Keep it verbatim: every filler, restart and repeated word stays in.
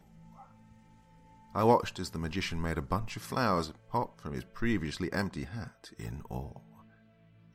I watched as the magician made a bunch of flowers pop from his previously empty hat in awe.